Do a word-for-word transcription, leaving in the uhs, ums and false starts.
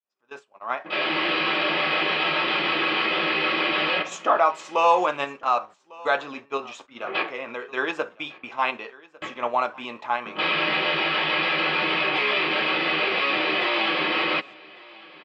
for this one, all right? Start out slow and then uh, gradually build your speed up, okay? And there, there is a beat behind it, so you're going to want to be in timing.